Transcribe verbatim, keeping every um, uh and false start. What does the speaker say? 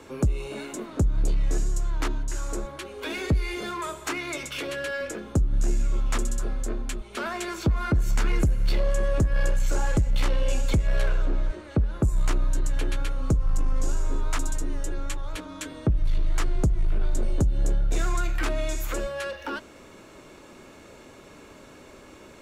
for me. Be in my picture. I just wanna squeeze a kiss. I can't get. You're my great friend.